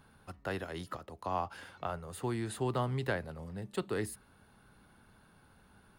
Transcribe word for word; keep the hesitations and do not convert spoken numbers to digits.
あったらいいかとか、あのそういう相談みたいなのをねちょっと S